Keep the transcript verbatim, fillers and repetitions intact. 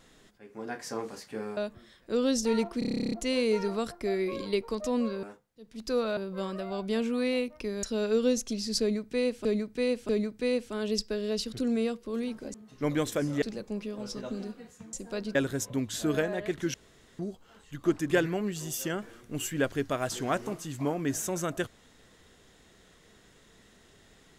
Avec mon accent parce que... Euh, heureuse de l'écouter et de voir qu'il est content de... C'est plutôt euh, ben, d'avoir bien joué, que être heureuse qu'il se soit loupé, soit loupé, soit loupé. Enfin, j'espérerais surtout le meilleur pour lui, quoi. L'ambiance familiale. Toute la concurrence entre nous deux. C'est pas du tout. Elle reste donc sereine à quelques jours. Du côté également musicien, on suit la préparation attentivement, mais sans interprétation.